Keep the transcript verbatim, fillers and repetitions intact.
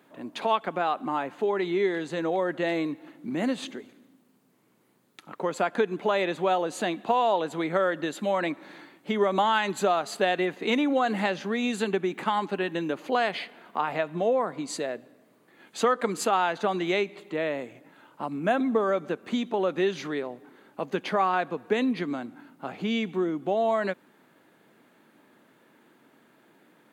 and talk about my forty years in ordained ministry. Of course, I couldn't play it as well as Saint Paul, as we heard this morning. He reminds us that if anyone has reason to be confident in the flesh, I have more, he said. Circumcised on the eighth day, a member of the people of Israel, of the tribe of Benjamin, a Hebrew born of